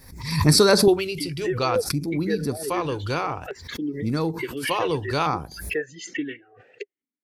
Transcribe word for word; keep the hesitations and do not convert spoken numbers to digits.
And so that's what we need to do, God's people. We need to follow God. You know, follow God.